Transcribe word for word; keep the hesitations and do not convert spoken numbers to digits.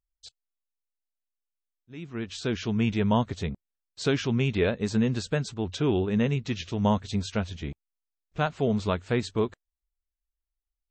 Leverage social media marketing. Social media is an indispensable tool in any digital marketing strategy. Platforms like Facebook,